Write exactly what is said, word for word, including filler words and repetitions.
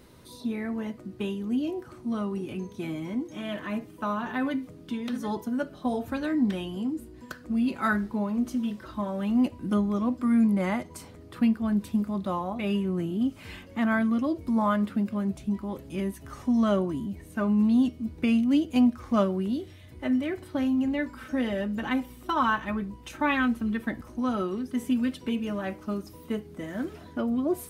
Here with Bailey and Chloe again, and I thought I would do the results of the poll for their names. We are going to be calling the little brunette Twinkle and Tinkle doll Bailey, and our little blonde Twinkle and Tinkle is Chloe. So meet Bailey and Chloe, and they're playing in their crib, but I thought I would try on some different clothes to see which Baby Alive clothes fit them. So we'll